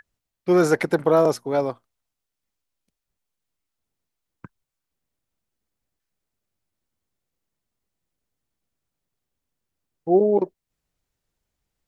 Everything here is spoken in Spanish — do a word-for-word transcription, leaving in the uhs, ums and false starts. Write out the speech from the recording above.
¿Tú desde qué temporada has jugado? Uh,